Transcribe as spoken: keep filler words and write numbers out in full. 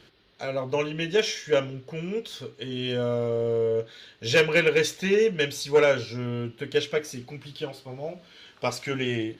Alors, dans l'immédiat, je suis à mon compte et euh, j'aimerais le rester, même si voilà, je te cache pas que c'est compliqué en ce moment parce que les,